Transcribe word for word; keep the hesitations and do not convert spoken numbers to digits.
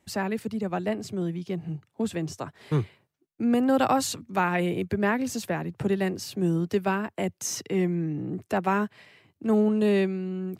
særligt fordi der var landsmøde i weekenden hos Venstre. Mm. Men noget, der også var øh, bemærkelsesværdigt på det landsmøde, det var, at øh, der var nogle øh,